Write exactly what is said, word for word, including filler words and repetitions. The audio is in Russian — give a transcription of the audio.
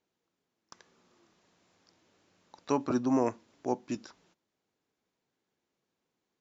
кто придумал pop it